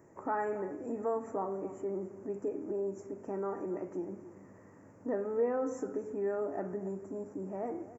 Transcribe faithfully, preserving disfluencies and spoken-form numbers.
crime and evil flourish in wicked ways we cannot imagine. The real superhero ability he had